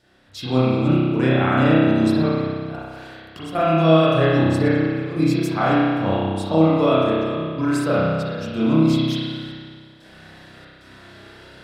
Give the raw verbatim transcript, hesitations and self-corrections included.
지원금은 올해 안에 모두 사용됩니다. 부산과 대구, 세종은 이십사 일터, 서울과 대전, 울산, 제주도는 이십칠 일터.